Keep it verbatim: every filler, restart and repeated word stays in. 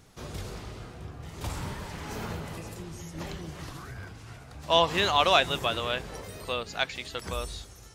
Oh, he didn't auto. I live, by the way. Close. Actually, so close.